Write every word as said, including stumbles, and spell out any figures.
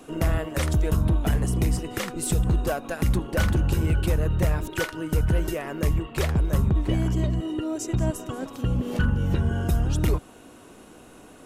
На ночь виртуальной смысле несет куда-то туда, в другие города, в теплые края, на юга, на юга. Ветер носит остатки меня. Что?